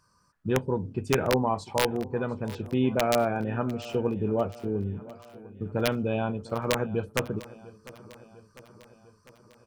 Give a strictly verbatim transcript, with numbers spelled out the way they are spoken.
بيخرج كتير قوي مع اصحابه وكده، ما كانش فيه بقى يعني هم الشغل دلوقتي وال- والكلام ده. يعني بصراحة الواحد بيفتقد